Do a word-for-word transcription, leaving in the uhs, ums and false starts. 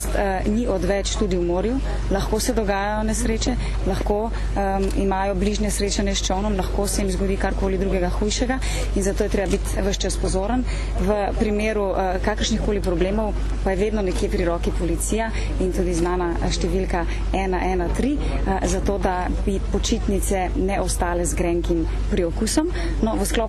Ni odveč tudi v morju, lahko se dogajajo nesreče, lahko um, imajo bližnje srečanje s čolnom, lahko se jim zgodi karkoli drugega hujšega in zato je treba biti ves čas pozoren. V primeru uh, kakršnih koli problemov pa je vedno nekje pri roki policija in tudi znana številka ena ena tri, uh, zato da bi počitnice ne ostale z grenkim priokusom. No, v sklopu